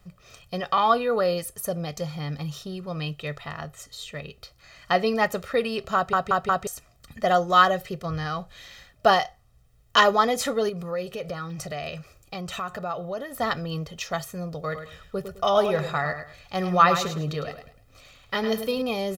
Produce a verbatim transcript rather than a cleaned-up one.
In all your ways, submit to him, and he will make your paths straight. I think that's a pretty popular pop, pop, pop, that a lot of people know, but I wanted to really break it down today and talk about what does that mean to trust in the Lord with, with all your heart, and, and why, why should we do it? it? And, and the thing is,